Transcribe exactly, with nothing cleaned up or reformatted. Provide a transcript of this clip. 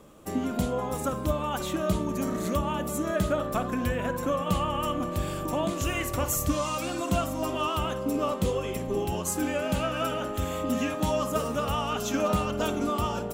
Его задача удержать зэка по клеткам. Он жизнь подставлен разломать на до и после. Его задача отогнать